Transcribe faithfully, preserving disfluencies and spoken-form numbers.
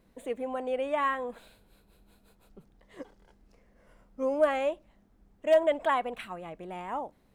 สือพิมพ์วันนี้หรือยังรู้ไหมเรื่องนั้นกลายเป็นข่าวใหญ่ไปแล้ว